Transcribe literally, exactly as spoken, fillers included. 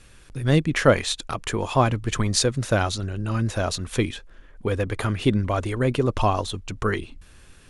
They may be traced up to a height of between seven thousand and nine thousand feet, where they become hidden by the irregular piles of debris.